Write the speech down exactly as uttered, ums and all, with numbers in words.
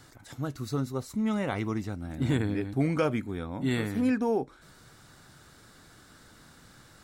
정말 두 선수가 숙명의 라이벌이잖아요. 예. 동갑이고요. 예. 생일도